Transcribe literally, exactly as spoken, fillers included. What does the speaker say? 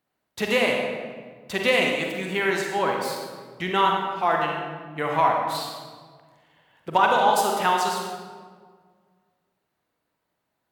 Today, today, if you hear his voice, do not harden your hearts. The Bible also tells us